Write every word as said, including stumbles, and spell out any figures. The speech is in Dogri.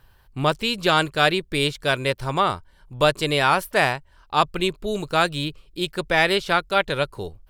मती जानकारी पेश करने थमां बचने आस्तै अपनी भूमका गी इक पैरे शा घट्ट रक्खो।